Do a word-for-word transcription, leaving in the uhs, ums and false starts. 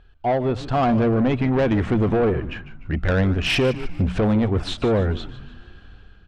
All this time they were making ready for the voyage, repairing the ship and filling it with stores.